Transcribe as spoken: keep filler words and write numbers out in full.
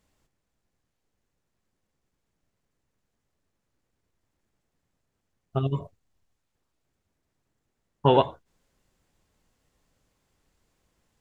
اه. هو